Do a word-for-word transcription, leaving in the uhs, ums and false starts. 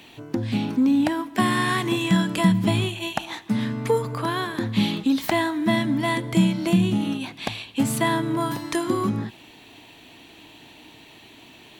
Ni au bar, ni au café. Pourquoi il ferme même la télé et sa moto?